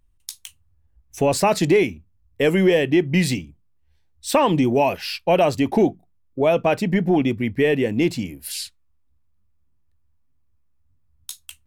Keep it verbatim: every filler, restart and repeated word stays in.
For Saturday, everywhere dey busy. Some dey wash, others dey cook, while party people dey prepare their natives.